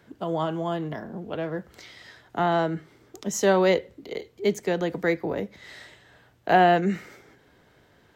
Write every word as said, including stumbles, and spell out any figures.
a one one or whatever. Um, so it, it it's good, like a breakaway. Um,